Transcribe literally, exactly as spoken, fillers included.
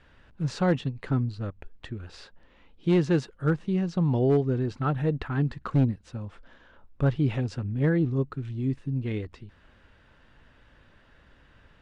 The sergeant comes up to us. He is as earthy as a mole that has not had time to clean itself, but he has a merry look of youth and gaiety.